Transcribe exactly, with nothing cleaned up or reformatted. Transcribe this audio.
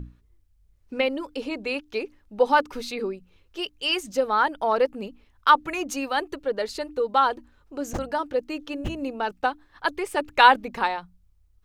ਮੈਨੂੰ ਇਹ ਦੇਖ ਕੇ ਬਹੁਤ ਖੁਸ਼ੀ ਹੋਈ ਕੀ ਇਸ ਜਵਾਨ ਔਰਤ ਨੇ ਆਪਣੇ ਜੀਵੰਤ ਪ੍ਰਦਰਸ਼ਨ ਤੋਂ ਬਾਅਦ ਬਜ਼ੁਰਗਾਂ ਪ੍ਰਤੀ ਕਿੰਨੀ ਨਿਮਰਤਾ ਅਤੇ ਸਤਿਕਾਰ ਦਿਖਾਇਆ।